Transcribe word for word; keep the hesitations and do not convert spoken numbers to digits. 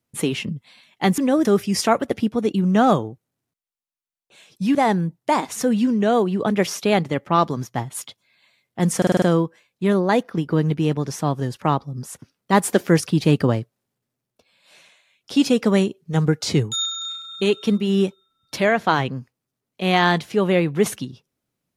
sensation. And so know, though, if you start with the people that you know, you them best, so you know you understand their problems best. And so, so you're likely going to be able to solve those problems. That's the first key takeaway. Key takeaway number two. It can be terrifying and feel very risky